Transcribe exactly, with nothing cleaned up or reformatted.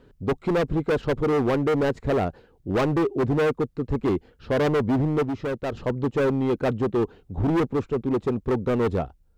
দক্ষিণ আফ্রিকা সফরে one day match খেলা, ওয়ানডে অধিনায়কত্ব থেকে সরানো বিভিন্ন বিষয়ে তার শব্দচয়ন নিয়ে কার্যত ঘুরিয়ে প্রশ্ন তুলেছেন প্রজ্ঞান ওঝা।